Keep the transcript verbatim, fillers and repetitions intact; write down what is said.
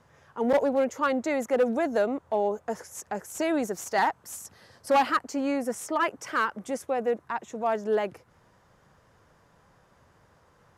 And what we want to try and do is get a rhythm or a, a series of steps. So I had to use a slight tap just where the actual rider's leg